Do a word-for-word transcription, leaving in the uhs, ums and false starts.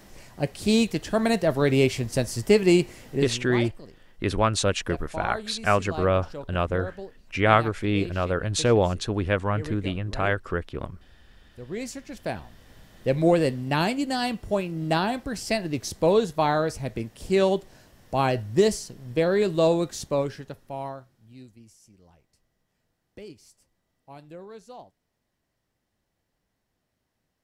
A key determinant of radiation sensitivity is history is one such group of facts, algebra another, geography another, and so on until we have run through the entire curriculum. The researchers found that more than ninety-nine point nine percent of the exposed virus had been killed by this very low exposure to far U V C light. Based on their result,